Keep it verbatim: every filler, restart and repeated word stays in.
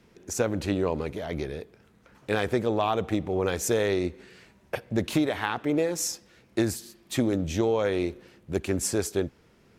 seventeen-year-old, I'm like, yeah, I get it. And I think a lot of people, when I say the key to happiness is to enjoy the consistent